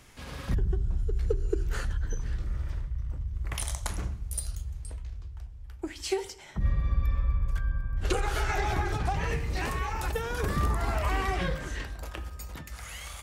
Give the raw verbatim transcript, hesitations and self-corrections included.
Richard?